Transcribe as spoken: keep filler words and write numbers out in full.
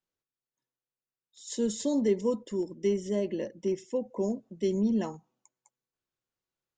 Ce sont des vautours, des aigles, des faucons, des milans.